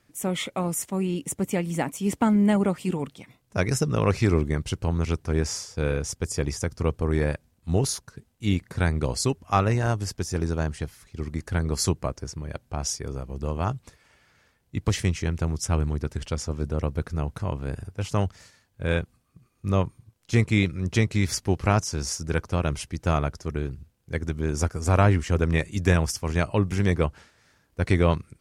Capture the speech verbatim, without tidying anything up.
coś o swojej specjalizacji. Jest pan neurochirurgiem. Tak, jestem neurochirurgiem. Przypomnę, że to jest specjalista, który operuje mózg i kręgosłup, ale ja wyspecjalizowałem się w chirurgii kręgosłupa. To jest moja pasja zawodowa i poświęciłem temu cały mój dotychczasowy dorobek naukowy. Zresztą no, dzięki, dzięki współpracy z dyrektorem szpitala, który jak gdyby zaraził się ode mnie ideą stworzenia olbrzymiego takiego